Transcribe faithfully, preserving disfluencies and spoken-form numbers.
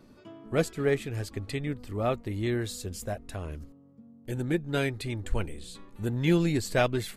Restoration has continued throughout the years since that time. In the mid nineteen twenties, the newly established